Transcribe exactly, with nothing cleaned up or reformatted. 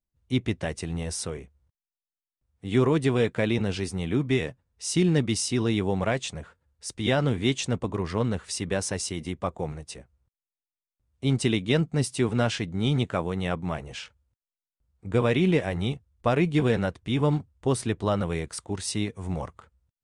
и питательнее сои. Юродивое калина жизнелюбие сильно бесило его мрачных, спьяну вечно погруженных в себя соседей по комнате. Интеллигентностью в наши дни никого не обманешь. Говорили они, порыгивая над пивом после плановой экскурсии в морг.